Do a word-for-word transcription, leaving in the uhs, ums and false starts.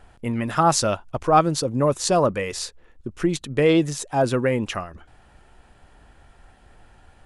In Minhasa, a province of North Celebes, the priest bathes as a rain charm.